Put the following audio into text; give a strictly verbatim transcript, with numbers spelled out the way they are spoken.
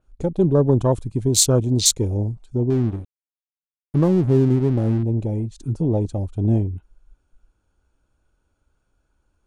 Captain Blood went off to give his surgeon's skill to the wounded, among whom he remained engaged until late afternoon.